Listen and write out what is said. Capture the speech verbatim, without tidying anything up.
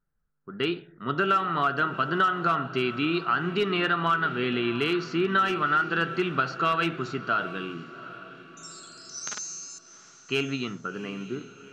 முதலாம் மாதம் பதினான்காம் தேதி அந்தி நேரமான வேளையிலே சீனாய் வனாந்தரத்தில் பஸ்காவை புசித்தார்கள். கேள்வி எண் பதினைந்து.